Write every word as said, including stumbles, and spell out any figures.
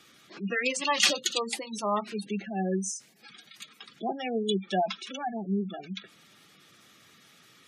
the reason I took those things off is because, one, they were ripped up, two, I don't need them.